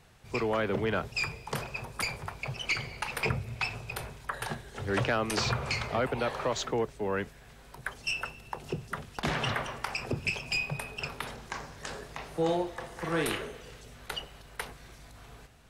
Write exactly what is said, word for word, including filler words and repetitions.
put away the winner. Here he comes. Opened up cross court for him. Four, three.